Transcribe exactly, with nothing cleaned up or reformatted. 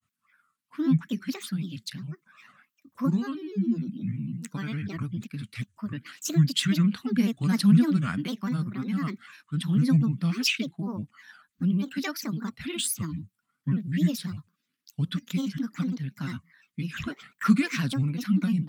그럼 그게 회사성이겠죠. 고런 음 거를 여러분들께서 데코를 지금 집이 좀 텅 비어 있거나 정리정돈이 안 돼 있거나 그러면 그럼 정리정돈부터 하시고 본인의 쾌적성과 편리성을 위해서 어떻게 생각하면 될까? 이 효 그게 가져오는 게 상당히